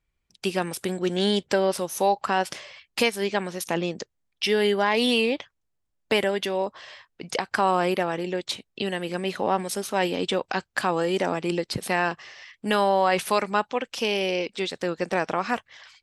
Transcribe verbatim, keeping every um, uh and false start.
digamos, pingüinitos o focas, que eso, digamos, está lindo. Yo iba a ir, pero yo ya acababa de ir a Bariloche y una amiga me dijo, vamos a Ushuaia y yo acabo de ir a Bariloche, o sea, no hay forma porque yo ya tengo que entrar a trabajar.